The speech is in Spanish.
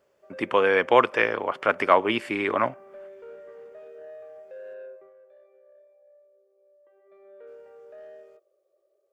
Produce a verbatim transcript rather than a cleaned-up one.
tipo de deporte o has practicado bici o no.